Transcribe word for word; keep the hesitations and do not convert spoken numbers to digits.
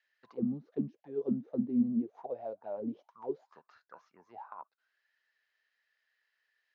Dass ihr Muskeln spüren, von denen ihr vorher gar nicht wusstet, dass ihr sie habt.